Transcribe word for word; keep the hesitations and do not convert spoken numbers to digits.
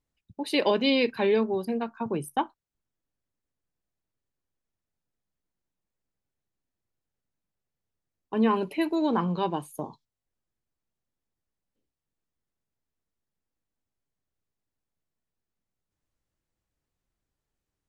혹시 어디 가려고 생각하고 있어? 아니요, 태국은 안 가봤어.